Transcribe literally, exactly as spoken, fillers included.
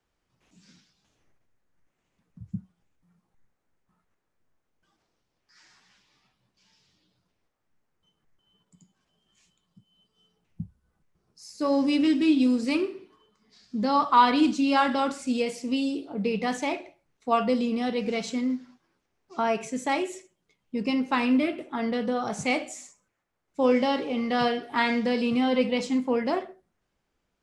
So we will be using the regr.csv data set for the linear regression uh, exercise. You can find it under the assets folder in the and the linear regression folder.